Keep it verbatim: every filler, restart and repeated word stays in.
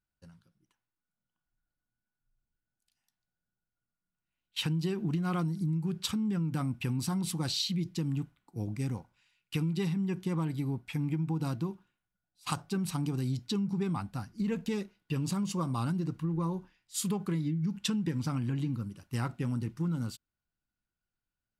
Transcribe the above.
되는 겁니다. 현재 우리나라는 인구 천 명당 병상수가 십이 점 육오 개로 경제협력개발기구 평균보다도 사 점 삼 개보다 이 점 구 배 많다. 이렇게 병상수가 많은데도 불구하고 수도권에 육천 병상을 늘린 겁니다. 대학병원들 분원을